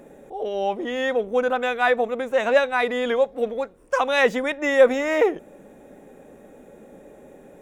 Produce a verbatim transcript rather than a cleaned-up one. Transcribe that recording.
โอ้พี่ผมควรจะทำยังไงผมจะเป็นเสกเขายังไงดีหรือว่าผมควรทำยังไงชีวิตดีอะพี่